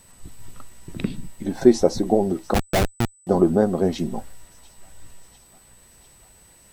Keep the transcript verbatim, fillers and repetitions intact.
Il fait sa seconde campagne dans le même régiment.